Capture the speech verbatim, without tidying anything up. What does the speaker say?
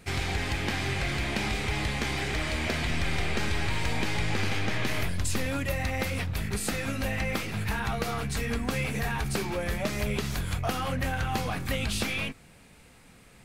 Today is too late. How long do we have to wait? Oh no, I think she